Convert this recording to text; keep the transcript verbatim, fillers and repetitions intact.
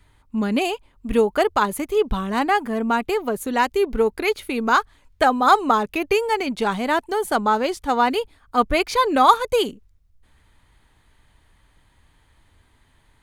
મને બ્રોકર પાસેથી ભાડાના ઘર માટે વસૂલાતી બ્રોકરેજ ફીમાં તમામ માર્કેટિંગ અને જાહેરાતનો સમાવેશ થવાની અપેક્ષા નહોતી.